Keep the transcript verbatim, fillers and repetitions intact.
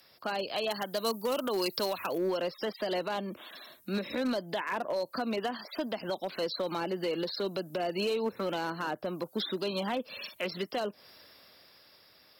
kay ayaa hadaba goor dhaweyto waxa uu wareystay Salebaan Maxamed Dacar oo kamid ah saddexda qof ee Soomaalida ee la soo badbaadiyay wuxuuna haatanba ku sugan yahay cisbitaal